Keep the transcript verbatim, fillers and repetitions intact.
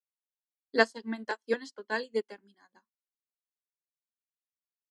La segmentación es total y determinada.